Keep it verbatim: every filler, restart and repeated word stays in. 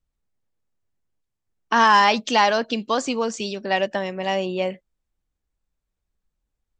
Ay, claro, que Impossible, sí, yo claro, también me la veía.